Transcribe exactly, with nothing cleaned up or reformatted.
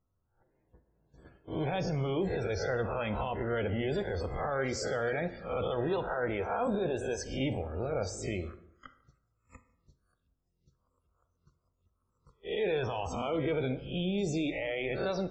Who hasn't moved as they started playing copyrighted music? There's a party starting. But the real party is, how good is this keyboard? Let us see. It is awesome. I would give it an easy A. It doesn't